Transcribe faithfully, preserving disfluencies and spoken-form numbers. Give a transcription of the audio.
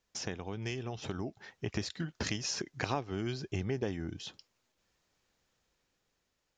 Marcelle Renée Lancelot était sculptrice, graveuse et médailleuse.